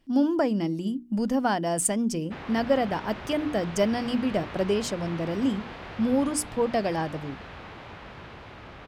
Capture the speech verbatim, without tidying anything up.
ಮುಂಬೈನಲ್ಲಿ ಬುಧವಾರ ಸಂಜೆ ನಗರದ ಅತ್ಯಂತ ಜನನಿಬಿಡ ಪ್ರದೇಶವೊಂದರಲ್ಲಿ ಮೂರು ಸ್ಫೋಟಗಳಾದವು.